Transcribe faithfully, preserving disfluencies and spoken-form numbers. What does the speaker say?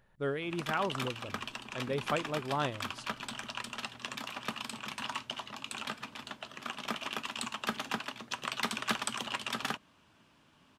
There are eighty thousand of them, and they fight like lions.